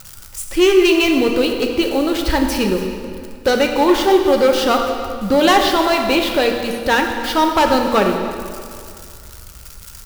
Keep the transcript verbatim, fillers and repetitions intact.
স্থির রিংয়ের মতোই একটি অনুষ্ঠান ছিল, তবে কৌশল প্রদর্শক দোলার সময় বেশ কয়েকটি স্টান্ট সম্পাদন করে।